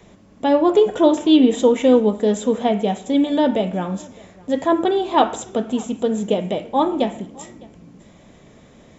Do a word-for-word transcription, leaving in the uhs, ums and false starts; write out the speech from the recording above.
by working closely with social workers who have their similar backgrounds the company helps participants get back on their feet